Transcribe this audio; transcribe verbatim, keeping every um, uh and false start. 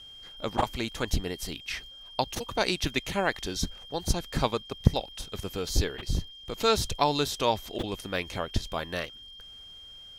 of roughly twenty minutes each. I'll talk about each of the characters once I've covered the plot of the first series. But first, I'll list off all of the main characters by name.